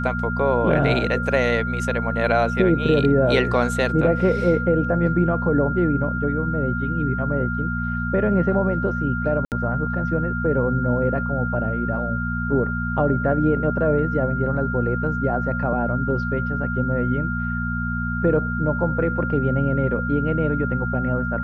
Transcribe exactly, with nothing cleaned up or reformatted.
tampoco elegir Claro. entre mi ceremonia de graduación Sí, y, y el prioridades. concierto. Mira que eh, él también vino a Colombia y vino, yo vivo en Medellín y vino a Medellín, pero en ese momento sí, claro, me gustaban sus canciones, pero no era como para ir a un tour. Ahorita viene otra vez, ya vendieron las boletas, ya se acabaron dos fechas aquí en Medellín, pero no compré porque viene en enero y en enero yo tengo planeado estar